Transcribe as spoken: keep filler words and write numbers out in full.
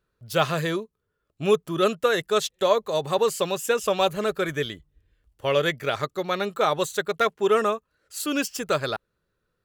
ଯାହାହେଉ, ମୁଁ ତୁରନ୍ତ ଏକ ଷ୍ଟକ୍ ଅଭାବ ସମସ୍ୟା ସମାଧାନ କରିଦେଲି, ଫଳରେ ଗ୍ରାହକମାନଙ୍କ ଆବଶ୍ୟକତା ପୂରଣ ସୁନିଶ୍ଚିତ ହେଲା।